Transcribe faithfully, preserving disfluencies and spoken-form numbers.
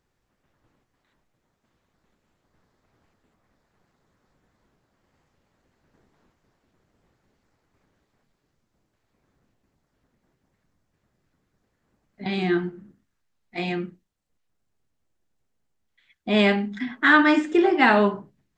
É, é, é. Ah, mas que legal.